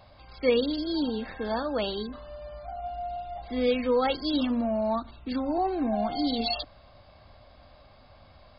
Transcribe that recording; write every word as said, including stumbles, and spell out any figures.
随意何为？子若异母，如母异师。